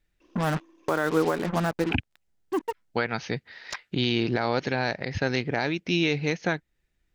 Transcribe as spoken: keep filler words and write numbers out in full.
Bueno, por algo igual es una peli. Bueno, sí. Y la otra, esa de Gravity, es esa.